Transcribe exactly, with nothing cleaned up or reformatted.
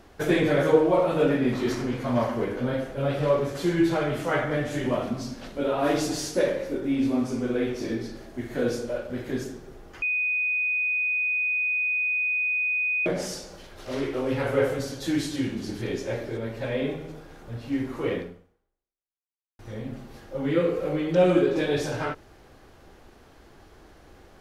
I think, and I thought, what other lineages can we come up with? And I, and I came up with two tiny fragmentary ones, but I suspect that these ones are related because, uh, because and we, and we have reference to two students of his, Ecgllyn Cain and Hugh Quinn. Okay? And, we, and we know that Dennis and Harry